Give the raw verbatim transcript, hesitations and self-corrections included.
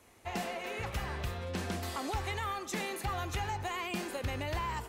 I'm working on dreams while I'm jelly beans. They made me laugh,